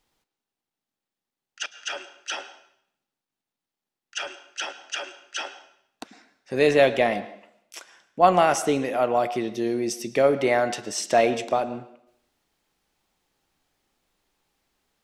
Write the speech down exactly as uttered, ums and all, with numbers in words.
So there's our game. One last thing that I'd like you to do is to go down to the stage button